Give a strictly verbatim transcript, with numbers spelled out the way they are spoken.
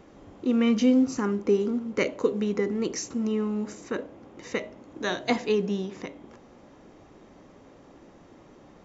imagine something that could be the next new fad fad the F A D fad